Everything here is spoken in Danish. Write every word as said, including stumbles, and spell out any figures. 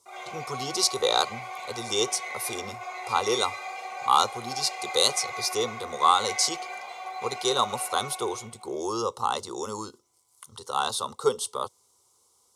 I den politiske verden er det let at finde paralleller. Meget politisk debat er bestemt af moral og etik, hvor det gælder om at fremstå som de gode og pege de onde ud. Om det drejer sig om kønsspørgsmål,